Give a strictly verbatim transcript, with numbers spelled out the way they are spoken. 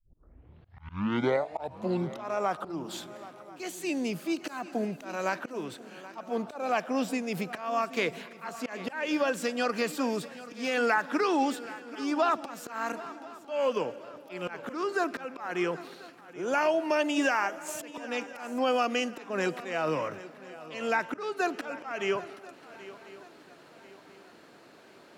Apuntar a la cruz. ¿Qué significa apuntar a la cruz? Apuntar a la cruz significaba que hacia allá iba el Señor Jesús y en la cruz iba a pasar todo. En la cruz del Calvario, la humanidad se conecta nuevamente con el Creador. En la cruz del Calvario,